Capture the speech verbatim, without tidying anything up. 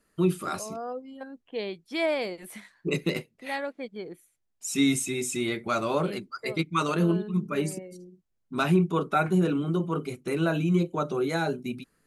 Muy fácil. Obvio que yes. Claro que yes. Sí, sí, sí, Ecuador. Ecu- Es que Ecuador es uno de los países Entonces, más importantes del mundo porque está en la línea ecuatorial,